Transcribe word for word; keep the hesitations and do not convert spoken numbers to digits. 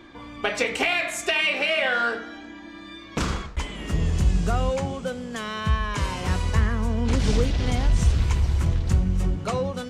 But you can't stay here! Golden eye, I found his weakness. Golden